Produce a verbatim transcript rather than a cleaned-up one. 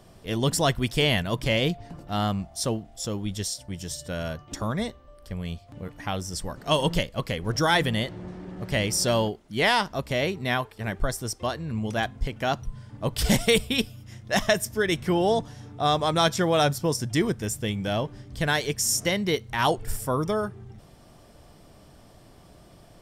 It looks like we can. Okay. Um, so, so we just, we just, uh, turn it? Can we, how does this work? Oh, okay. Okay. We're driving it. Okay. So, yeah. Okay. Now, can I press this button and will that pick up? Okay. That's pretty cool. Um, I'm not sure what I'm supposed to do with this thing, though. Can I extend it out further?